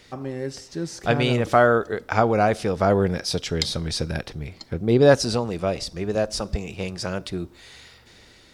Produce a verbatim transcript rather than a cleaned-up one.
I mean, it's just kind I mean, of... if I were, how would I feel if I were in that situation, somebody said that to me? Maybe that's his only vice. Maybe that's something he hangs on to